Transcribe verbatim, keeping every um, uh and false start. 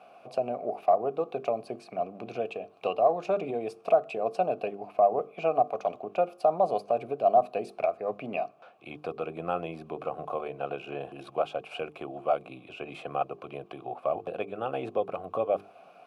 oceny uchwały dotyczących zmian w budżecie. Dodał, że R I O jest w trakcie oceny tej uchwały i że na początku czerwca ma zostać wydana w tej sprawie opinia. I to do Regionalnej Izby Obrachunkowej należy zgłaszać wszelkie uwagi, jeżeli się ma do podjętych uchwał. Regionalna Izba Obrachunkowa